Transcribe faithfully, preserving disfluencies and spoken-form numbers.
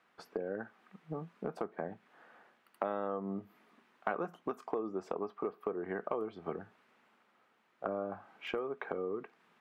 there. Well, that's okay. Um, all right, let's let's close this up. Let's put a footer here. Oh, there's a footer. Uh, show the code.